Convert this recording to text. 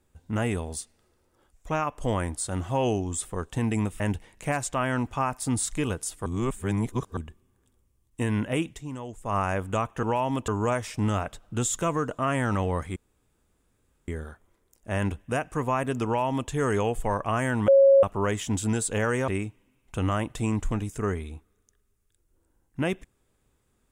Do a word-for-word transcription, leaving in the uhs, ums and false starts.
nails, plow points and hoes for tending the and cast iron pots and skillets for wood. In eighteen oh five, Doctor Ramater Rush Nutt discovered iron ore here, and that provided the raw material for iron operations in this area to nineteen twenty-three. Napier